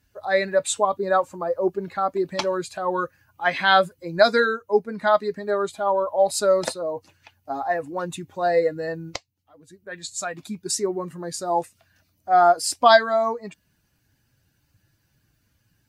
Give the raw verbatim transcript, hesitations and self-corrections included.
I ended up swapping it out for my open copy of Pandora's Tower. I have another open copy of Pandora's Tower also, so uh, I have one to play, and then I was I just decided to keep the sealed one for myself. Uh, Spyro.